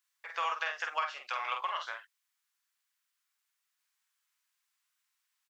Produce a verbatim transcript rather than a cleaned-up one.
Actor Denzel Washington, ¿lo conoce?